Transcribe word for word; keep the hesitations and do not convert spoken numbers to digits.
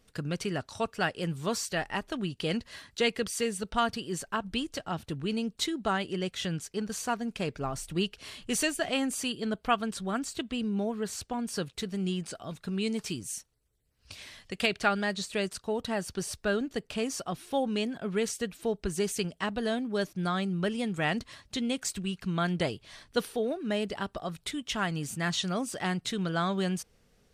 Committee Lekgotla in Worcester at the weekend. Jacobs says the party is upbeat after winning two by-elections in the Southern Cape last week. He says the A N C in the province wants to be more responsive to the needs of communities. The Cape Town Magistrates Court has postponed the case of four men arrested for possessing abalone worth nine million rand to next week Monday. The four, made up of two Chinese nationals and two Malawians,